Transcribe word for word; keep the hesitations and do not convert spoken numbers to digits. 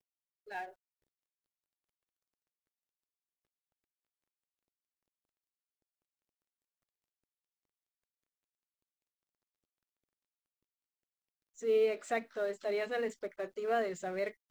Claro. Sí, exacto. Estarías a la expectativa de saber